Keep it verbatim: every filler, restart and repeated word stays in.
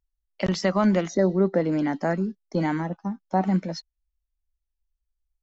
El segon del seu grup eliminatori, Dinamarca, va reemplaçar.